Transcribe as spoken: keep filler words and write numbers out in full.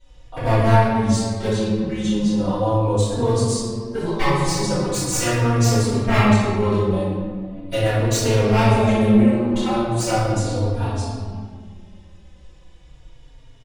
Among these desert regions and along most coasts, little offices at which the ceremony says goodbye to the world of men, and at which they arrive after the minimum time of silence has overpassed.